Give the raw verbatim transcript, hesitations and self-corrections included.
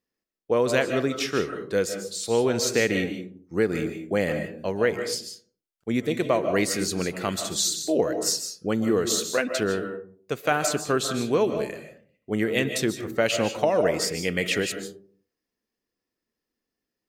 Well, is that really true? Does slow and steady really win a race? When you think about races when it comes to sports, when you're a sprinter, the faster person will win. When you're into professional car racing, and make sure it's